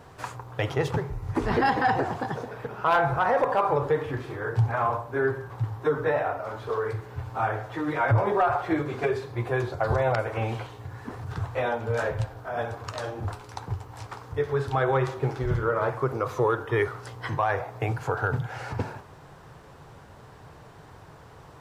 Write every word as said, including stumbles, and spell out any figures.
Make history. um, I have a couple of pictures here. Now, they're they're bad. I'm sorry. I two, I only brought two because because I ran out of ink, and uh, and, and it was my wife's computer, and I couldn't afford to buy ink for her.